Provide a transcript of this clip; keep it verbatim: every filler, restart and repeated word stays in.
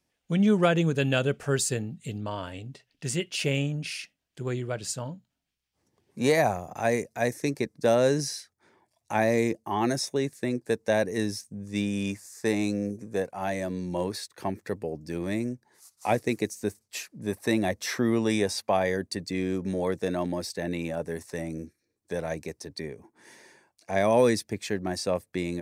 When you're writing with another person in mind, does it change the way you write a song? Yeah, I, I think it does. I honestly think that that is the thing that I am most comfortable doing. I think it's the the thing I truly aspire to do more than almost any other thing that I get to do. I always pictured myself being